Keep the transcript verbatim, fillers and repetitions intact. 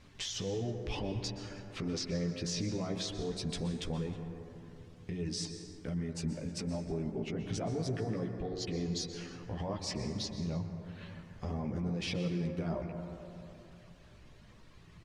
so pumped for this game. To see live sports in twenty twenty is, I mean, it's an, it's an unbelievable dream, because I wasn't going to like Bulls games or Hawks games, you know, um, and then they shut everything down.